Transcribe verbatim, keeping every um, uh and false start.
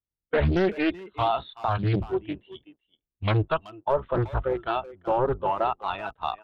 پہلے ایک خاص تعلیم ہوتی تھی، منطق اور فلسفے کا دور دورہ آیا تھا،